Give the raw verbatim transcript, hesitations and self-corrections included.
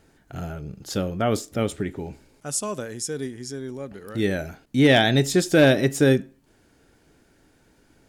Um, so that was that was pretty cool. I saw that. He said he he said he loved it, right? Yeah, yeah, and it's just a it's a